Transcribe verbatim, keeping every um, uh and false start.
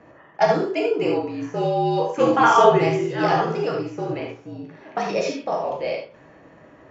I don't think they will be so so, so messy. Yeah. I don't think it will be so messy. But he actually thought of that.